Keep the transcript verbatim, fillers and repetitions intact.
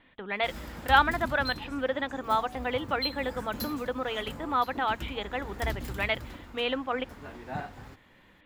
உள்ளனர். ராமநாதபுரம் மற்றும் விருதுநகர் மாவட்டங்களில் பள்ளிகளுக்கு மட்டும் விடுமுறை அளித்து மாவட்ட ஆட்சியர்கள் உத்தரவிட்டுள்ளனர். மேலும் பள்ளி